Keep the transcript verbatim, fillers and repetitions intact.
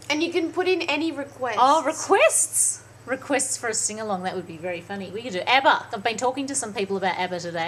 And you can put in any requests. Oh, requests! Requests for a sing-along. That would be very funny. We could do ABBA. I've been talking to some people about ABBA today.